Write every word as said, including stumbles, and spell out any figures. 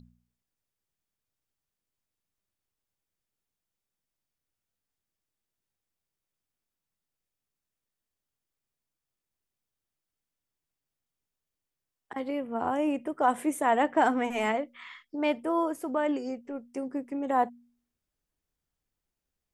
अरे वाह, ये तो काफी सारा काम है यार। मैं तो सुबह लेट उठती हूँ क्योंकि मैं रात